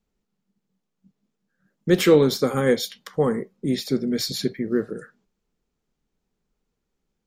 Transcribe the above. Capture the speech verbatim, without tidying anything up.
Mitchell is the highest point east of the Mississippi River.